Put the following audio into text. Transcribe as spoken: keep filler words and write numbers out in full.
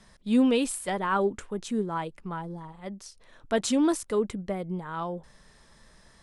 You may set out what you like, my lads, but you must go to bed now.